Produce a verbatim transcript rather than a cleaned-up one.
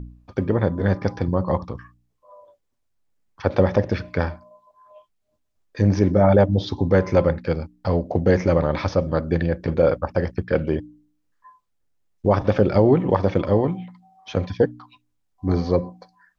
الجبن الدنيا هتكتل معاك اكتر، فانت محتاج تفكها. انزل بقى عليها بنص كوبايه لبن كده او كوبايه لبن على حسب ما الدنيا تبدا محتاجه تفك قد ايه. واحده في الاول واحده في الاول عشان تفك. بالظبط.